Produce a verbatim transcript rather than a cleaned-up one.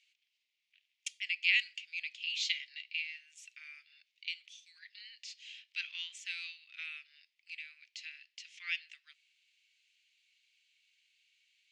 And again, communication is um, important, but also, um, you know, to, to find the